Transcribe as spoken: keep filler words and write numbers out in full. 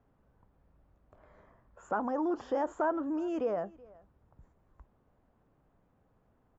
самый лучший асан в мире